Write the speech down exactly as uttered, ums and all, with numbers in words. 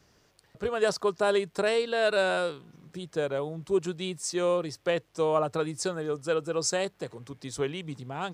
Prima di ascoltare il trailer, Peter, un tuo giudizio rispetto alla tradizione dello zero zero sette, con tutti i suoi limiti, ma